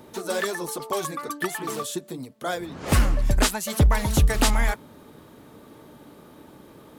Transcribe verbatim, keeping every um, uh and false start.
Ты зарезал сапожника, туфли зашиты неправильно. Разносите больничек, это моя.